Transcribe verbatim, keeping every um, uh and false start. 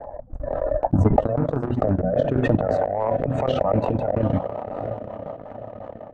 Sie klemmte sich den Bleistift hinters Ohr und verschwand hinter einem Buch.